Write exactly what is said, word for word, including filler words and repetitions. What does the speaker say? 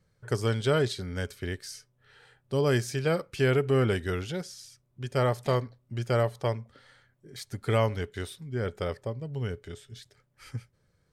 kazanacağı için Netflix. Dolayısıyla P R'ı böyle göreceğiz. Bir taraftan bir taraftan işte Crown yapıyorsun, diğer taraftan da bunu yapıyorsun işte.